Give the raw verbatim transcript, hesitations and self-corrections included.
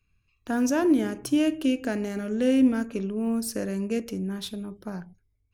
Tanzania tye ki ka neno lee ma kilwongo Serengeti National Park